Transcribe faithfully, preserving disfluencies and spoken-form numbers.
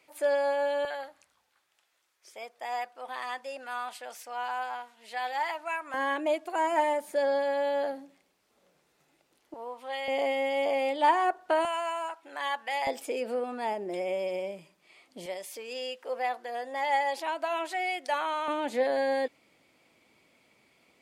C'était pour un dimanche au soir, j'allais voir ma maîtresse. Ouvrez la porte, ma belle, si vous m'aimez. Je suis couvert de neige, en danger, danger.